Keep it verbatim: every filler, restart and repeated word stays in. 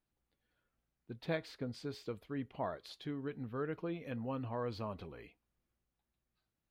The text consists of three parts, two written vertically and one horizontally.